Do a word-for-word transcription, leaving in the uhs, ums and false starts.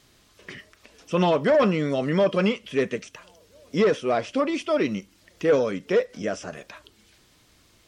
その病人を身元に連れてきた。イエスは一人一人に手を置いて癒された。